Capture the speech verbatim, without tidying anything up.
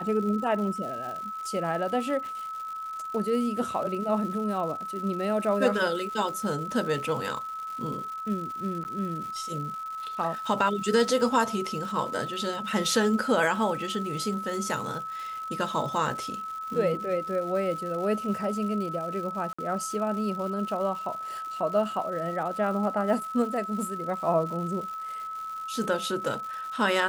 把这个东西带动起来了起来了。但是我觉得一个好的领导很重要吧，就你们要照顾到对的，领导层特别重要。嗯嗯嗯嗯，行。好，好吧，我觉得这个话题挺好的，就是很深刻，然后我觉得是女性分享的一个好话题。对对对，我也觉得，我也挺开心跟你聊这个话题，然后希望你以后能找到好好的好人，然后这样的话大家都能在公司里边好好工作。是的，是的，好呀，